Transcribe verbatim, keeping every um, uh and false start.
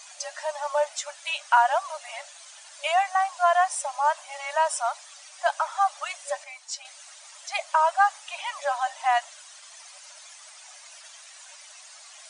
जखन हमर छुट्टी आरंभ भेल एयरलाइन द्वारा सामान हेरेला सँ तऽ अहाँ बुझि सकैत छी जे आगाँ केहन रहल हैत।